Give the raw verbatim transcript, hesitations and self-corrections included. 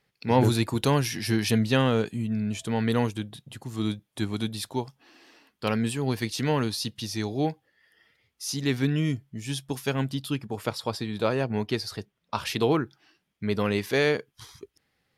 Moi, en Le vous écoutant, je je j'aime bien, heu, une justement mélange de d du coup vos de vos deux discours, dans la mesure où effectivement le CP zéro, s'il est venu juste pour faire un petit truc et pour faire se froisser du derrière, bon OK, ce serait archi drôle, mais dans les faits,